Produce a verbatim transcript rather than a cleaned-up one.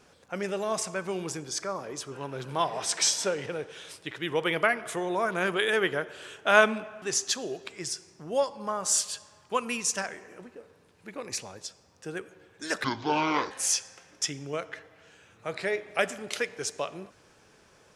I mean, the last time everyone was in disguise with one of those masks, so, you know, you could be robbing a bank for all I know, but there we go. Um, this talk is what must, what needs to happen. Have we got, have we got any slides? Did it? Look at that! Teamwork. Okay, I didn't click this button.